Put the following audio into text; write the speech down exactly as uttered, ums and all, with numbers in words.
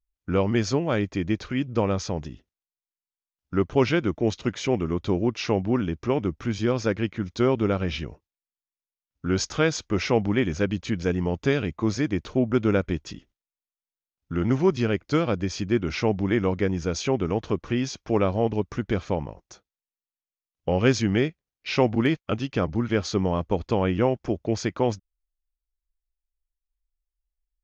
Leur maison a été détruite dans l'incendie. Le projet de construction de l'autoroute chamboule les plans de plusieurs agriculteurs de la région. Le stress peut chambouler les habitudes alimentaires et causer des troubles de l'appétit. Le nouveau directeur a décidé de chambouler l'organisation de l'entreprise pour la rendre plus performante. En résumé, chambouler indique un bouleversement important ayant pour conséquence